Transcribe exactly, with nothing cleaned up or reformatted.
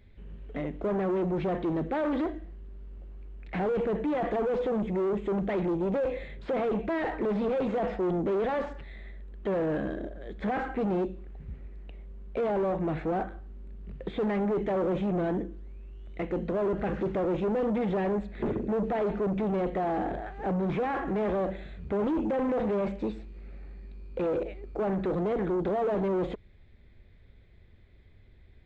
Quand on a bougé une pause, avec le pied à travers son son pays l'idée, c'est pas le zirei zafroun, beiras traf puni. Et alors, ma foi, ce mangue au régiment, avec le drôle parti au régiment d'Uzans, mon pays continue à, à bouger, mais poli dans l'orgestis. Et quand on tournait, le drôle à néo